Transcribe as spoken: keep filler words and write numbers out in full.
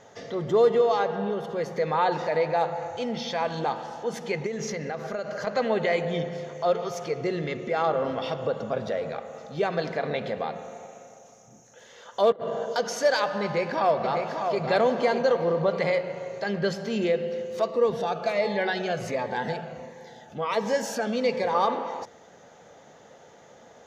तो जो जो आदमी उसको इस्तेमाल करेगा इंशाअल्लाह उसके दिल से नफ़रत ख़त्म हो जाएगी और उसके दिल में प्यार और मोहब्बत बढ़ जाएगा ये अमल करने के बाद। और अक्सर आपने देखा होगा कि घरों के अंदर गुर्बत है, तंगदस्ती है, फ़क्र व फाका है, लड़ाइयाँ ज़्यादा हैं। मुअज़्ज़ज़ सामीन किराम,